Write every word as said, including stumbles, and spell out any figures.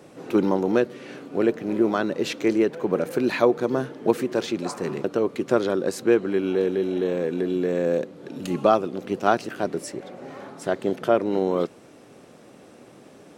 المنظومات، ولكن اليوم عندنا إشكاليات كبرى في الحوكمة وفي ترشيد الاستهلاك. تو كي ترجع الأسباب لبعض الانقطاعات اللي قاعدة تصير، ساعة كي نقارنوا